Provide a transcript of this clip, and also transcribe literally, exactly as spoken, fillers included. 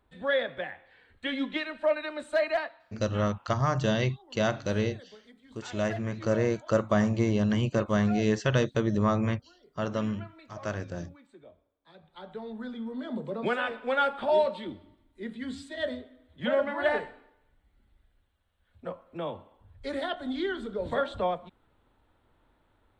bread back. Do you get in front of them and say that? कर रहा, कहाँ जाए, क्या करे, कुछ लाइफ में करे, कर पाएंगे या नहीं कर पाएंगे, ऐसा टाइप का भी दिमाग में हरदम आता रहता है. I don't really remember, but I'm when saying, I when I called if, you, if you said it, you don't remember that? No, no. It happened years ago. First off,